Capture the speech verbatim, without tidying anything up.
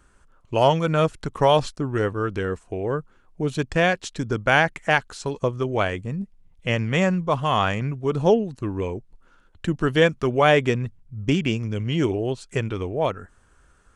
long enough to cross the river, therefore, was attached to the back axle of the wagon, and men behind would hold the rope to prevent the wagon beating the mules into the water.